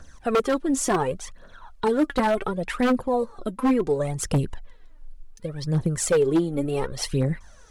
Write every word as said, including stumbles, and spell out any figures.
From its open sides, I looked out on a tranquil, agreeable landscape. There was nothing saline in the atmosphere,